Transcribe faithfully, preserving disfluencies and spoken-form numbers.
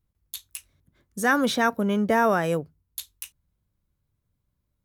Za mu sha kunun dawa yau.